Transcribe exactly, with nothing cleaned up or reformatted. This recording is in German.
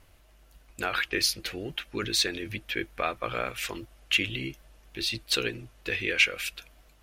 Nach dessen Tod wurde seine Witwe Barbara von Cilli Besitzerin der Herrschaft.